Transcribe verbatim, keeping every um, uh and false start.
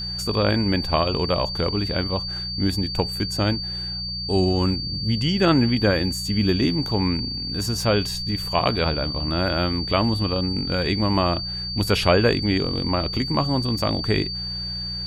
rein, mental oder auch körperlich einfach, müssen die topfit sein. Und wie die dann wieder ins zivile Leben kommen, das ist halt die Frage halt einfach. Ne? Ähm, klar muss man dann äh, irgendwann mal, muss der Schalter irgendwie mal Klick machen und so und sagen, okay,